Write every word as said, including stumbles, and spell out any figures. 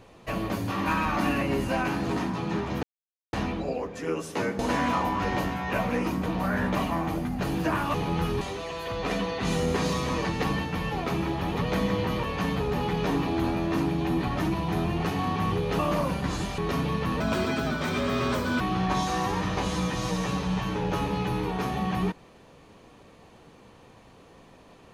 Just a